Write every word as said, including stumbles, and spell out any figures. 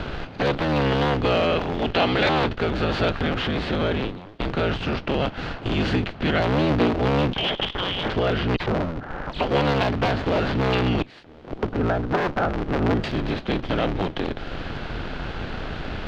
Это немного утомляет, как засахарившееся варенье. Мне кажется, что язык пирамиды он не сложнее, он иногда сложнее мысли. Вот иногда там, где мысли действительно работают